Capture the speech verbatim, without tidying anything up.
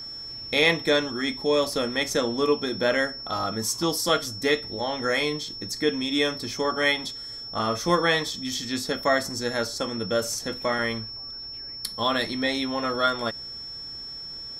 and gun recoil, so it makes it a little bit better. Um, it still sucks dick long range. It's good medium to short range. Uh, short range, you should just hip fire since it has some of the best hip firing on it. You may want to run like